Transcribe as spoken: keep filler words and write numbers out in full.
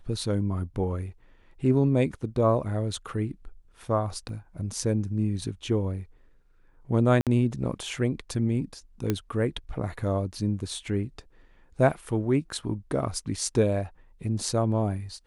whisper so, my boy. He will make the dull hours creep faster and send news of joy, when I need not shrink to meet those great placards in the street, that for weeks will ghastly stare in some eyes